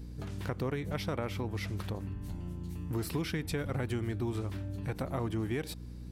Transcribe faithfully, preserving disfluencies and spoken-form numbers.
который ошарашил Вашингтон. Вы слушаете «Радио Медуза». Это аудиоверсия